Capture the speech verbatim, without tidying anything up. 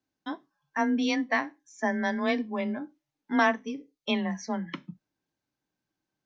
ambienta San Manuel Bueno, mártir en la zona.